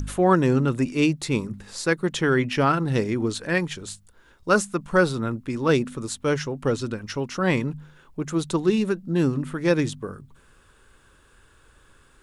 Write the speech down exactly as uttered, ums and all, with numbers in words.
Forenoon of the eighteenth, Secretary John Hay was anxious lest the president be late for the special presidential train, which was to leave at noon for Gettysburg.